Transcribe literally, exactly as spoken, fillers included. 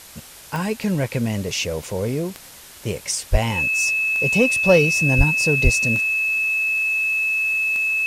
I can recommend a show for you, The Expanse. It takes place in the not-so-distant